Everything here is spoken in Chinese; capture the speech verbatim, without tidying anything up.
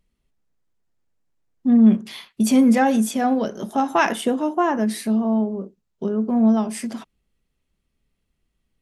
嗯，以前你知道，以前我的画画学画画的时候，我我又跟我老师讨。